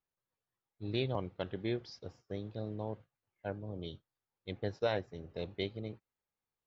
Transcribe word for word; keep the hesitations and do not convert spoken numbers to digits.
Lennon contributes a single note harmony, emphasizing the beginning.